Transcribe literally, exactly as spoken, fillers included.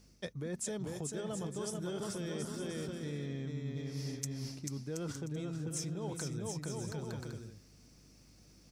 בעצם חודר למטוס דרך, כאילו דרך מין צינור כזה.